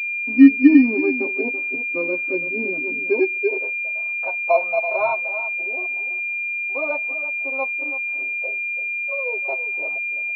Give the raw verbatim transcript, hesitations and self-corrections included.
Выдумывая общество лошадиного доктора, как полноправное племя, было совершено причудой. Ну, не совсем.